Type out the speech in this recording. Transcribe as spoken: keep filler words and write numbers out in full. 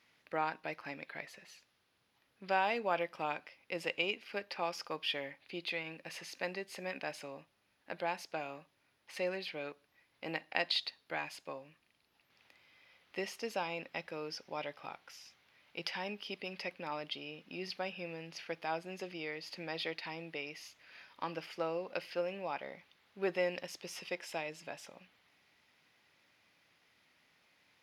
brought by climate crisis. Vai Water Clock is an eight-foot-tall sculpture featuring a suspended cement vessel, a brass bell, sailor's rope, and an etched brass bowl. This design echoes water clocks, a timekeeping technology used by humans for thousands of years to measure time based on the flow of filling water within a specific size vessel.